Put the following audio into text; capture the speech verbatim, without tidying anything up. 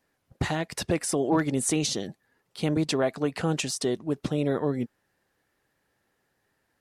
Packed pixel organization can be directly contrasted with planar organization.